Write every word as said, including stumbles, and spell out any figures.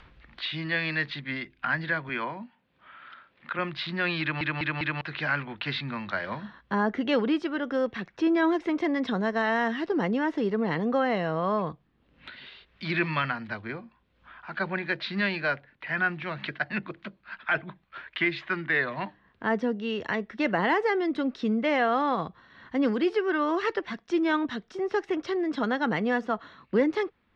진영이네 집이 아니라고요? 그럼 진영이 이름 이름 이름 이름 어떻게 알고 계신 건가요? 아, 그게 우리 집으로 그 박진영 학생 찾는 전화가 하도 많이 와서 이름을 아는 거예요. 이름만 안다고요? 아까 보니까 진영이가 대남중학교 다니는 것도 알고 계시던데요. 아, 저기, 아, 그게 말하자면 좀 긴데요. 아니, 우리 집으로 하도 박진영, 박진수 학생 찾는 전화가 많이 와서 우연찮게